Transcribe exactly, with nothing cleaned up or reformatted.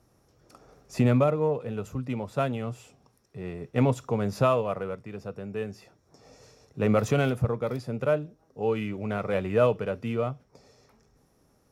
Sin embargo, en los últimos años eh, hemos comenzado a revertir esa tendencia. La inversión en el ferrocarril central, hoy una realidad operativa,